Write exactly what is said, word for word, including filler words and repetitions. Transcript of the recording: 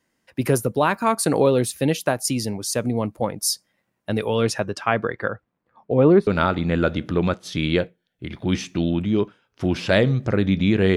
because the Blackhawks and Oilers finished that season with seventy-one points, and the Oilers had the tiebreaker. Oilers nella diplomazia, il cui studio fu sempre di dire